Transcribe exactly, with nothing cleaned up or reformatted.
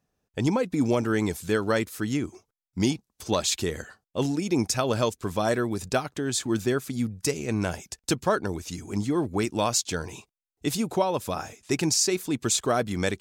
And you might be wondering if they're right for you. Meet PlushCare, a leading telehealth provider with doctors who are there for you day and night to partner with you in your weight loss journey. If you qualify, they can safely prescribe you medication.